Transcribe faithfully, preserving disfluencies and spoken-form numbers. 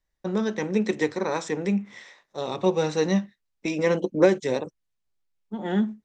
Banget, yang penting kerja keras, yang penting, eee, apa bahasanya, keinginan untuk belajar. Mhm.